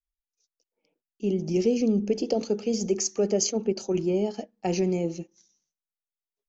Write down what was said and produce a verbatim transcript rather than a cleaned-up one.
Il dirige une petite entreprise d'exploitation pétrolière à Genève.